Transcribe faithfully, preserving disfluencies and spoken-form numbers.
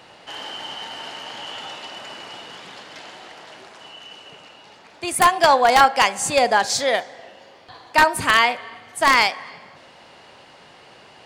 第三个我要感谢的是，刚才在